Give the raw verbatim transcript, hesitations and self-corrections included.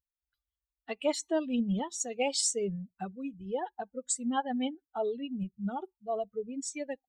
Aquesta línia segueix sent avui dia aproximadament el límit nord de la província de